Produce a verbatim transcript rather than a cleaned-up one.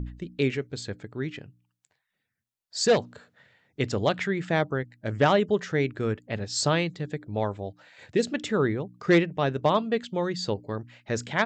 the Asia-Pacific region. Silk. It's a luxury fabric, a valuable trade good, and a scientific marvel. This material, created by the Bombyx mori silkworm, has captured